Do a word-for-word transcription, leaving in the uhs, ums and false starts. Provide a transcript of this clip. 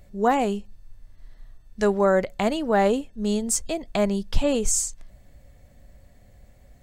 way. The word anyway means in any case.